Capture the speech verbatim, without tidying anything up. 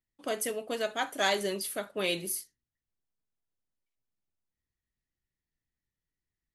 Pode ser alguma coisa pra trás antes de ficar com eles.